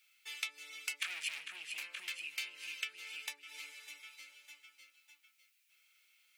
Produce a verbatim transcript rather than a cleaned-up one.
Preview, preview, preview, preview, preview, preview.